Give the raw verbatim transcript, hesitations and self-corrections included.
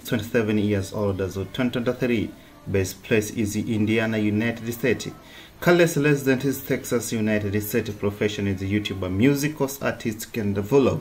twenty-seven years old as of twenty twenty-three. Base place is Indiana, United States. Current resident is Texas, United States. Profession is YouTuber, music artist, and vlog.